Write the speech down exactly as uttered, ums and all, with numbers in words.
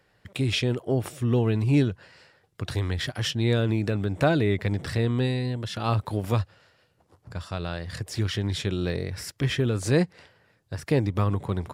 Vacation of Lauryn Hill. פותחים שעה שנייה, אני עידן בן טל, כאן איתכם בשעה הקרובה, ככה לחצי השני של הספיישל הזה. אז כן, דיברנו קודם